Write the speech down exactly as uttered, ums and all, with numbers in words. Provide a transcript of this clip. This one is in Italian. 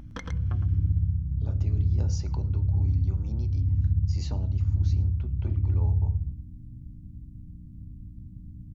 La teoria secondo cui gli ominidi si sono diffusi in tutto il globo.